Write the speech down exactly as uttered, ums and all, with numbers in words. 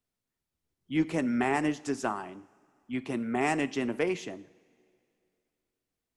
You can manage design, you can manage innovation,